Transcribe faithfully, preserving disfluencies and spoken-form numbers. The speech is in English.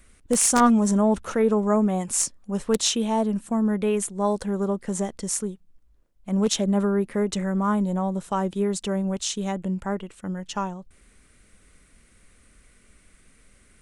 This song was an old cradle romance with which she had in former days lulled her little Cosette to sleep, and which had never recurred to her mind in all the five years during which she had been parted from her child.